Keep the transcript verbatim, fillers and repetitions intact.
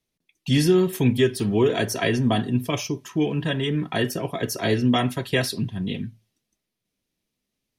Diese fungiert sowohl als Eisenbahninfrastrukturunternehmen als auch als Eisenbahnverkehrsunternehmen.